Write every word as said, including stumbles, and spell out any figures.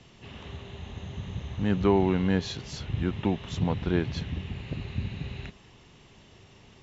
медовый месяц ютуб смотреть